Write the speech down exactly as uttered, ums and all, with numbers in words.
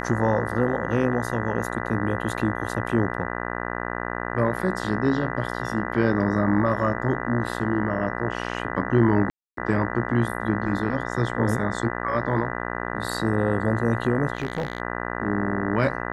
tu vas vraiment réellement savoir est-ce que tu aimes bien tout ce qui est course à pied ou pas. Bah, en fait, j'ai déjà participé dans un marathon ou semi-marathon, je sais pas plus, mais en gros, c'était un peu plus de deux heures. Ça, je pense, que Ouais. c'est un semi-marathon, non? C'est euh, vingt et un kilomètres, je crois. Ouais,